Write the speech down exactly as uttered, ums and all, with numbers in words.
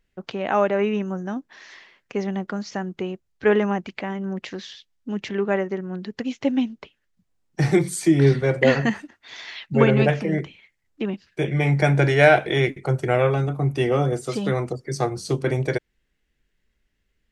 lo que ahora vivimos, ¿no? Que es una constante problemática en muchos, muchos lugares del mundo, tristemente. Sí, es verdad. Bueno, Bueno, mira que excelente. Dime. te- me encantaría eh, continuar hablando contigo de estas Sí, preguntas que son súper interesantes.